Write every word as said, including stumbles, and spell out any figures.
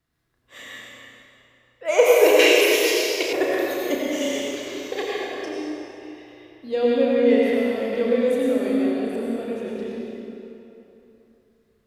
Yo me vi eso, yo me vi esa novela, esto me parece triste.